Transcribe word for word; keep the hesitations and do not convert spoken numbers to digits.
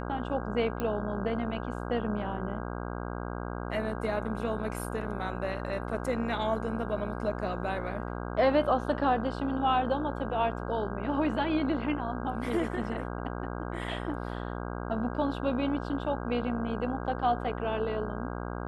Gerçekten çok zevkli olmalı. Denemek isterim yani. Evet, yardımcı olmak isterim ben de. E, patenini aldığında bana mutlaka haber ver. Evet, aslında kardeşimin vardı ama tabii artık olmuyor. O yüzden yenilerini almam gerekecek. Bu konuşma benim için çok verimliydi. Mutlaka tekrarlayalım.